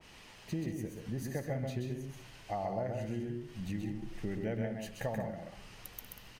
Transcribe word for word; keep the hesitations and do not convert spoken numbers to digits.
These discrepancies are largely due to a damaged camera.